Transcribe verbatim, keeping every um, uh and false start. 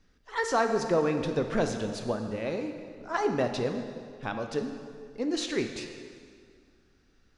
As I was going to the president's one day, I met him, Hamilton, in the street.